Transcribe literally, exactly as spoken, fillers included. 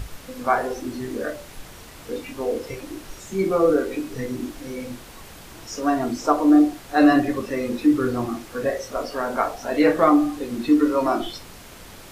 divide this into there. There's people taking placebo, there's people taking a selenium supplement, and then people taking two Brazil nuts per day. So that's where I've got this idea from, taking two Brazil nuts